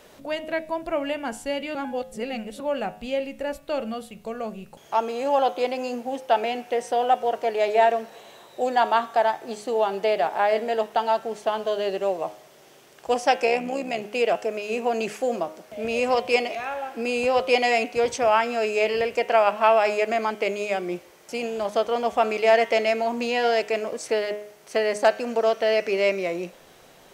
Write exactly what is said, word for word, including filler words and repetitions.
encuentra con problemas serios, se le engrosó la piel y trastornos psicológicos. A mi hijo lo tienen injustamente sola porque le hallaron una máscara y su bandera. A él me lo están acusando de droga, cosa que es muy mentira, que mi hijo ni fuma. Mi hijo tiene, mi hijo tiene veintiocho años y él es el que trabajaba y él me mantenía a mí. Sí, nosotros los familiares tenemos miedo de que no, se, se desate un brote de epidemia ahí.